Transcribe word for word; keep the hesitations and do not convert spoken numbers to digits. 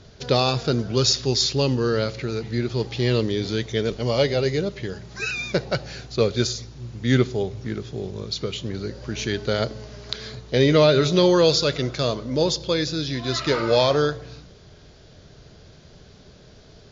off in blissful slumber after that beautiful piano music, and then oh, I got to get up here. So just beautiful, beautiful uh, special music. Appreciate that. And you know, I, there's nowhere else I can come. Most places you just get water